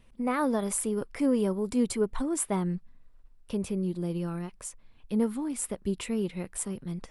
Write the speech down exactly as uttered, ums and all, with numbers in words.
Now let us see what Kuya will do to oppose them," continued Lady Aurex, in a voice that betrayed her excitement.